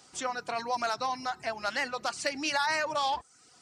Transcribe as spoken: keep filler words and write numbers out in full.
Tra l'uomo e la donna è un anello da seimila euro.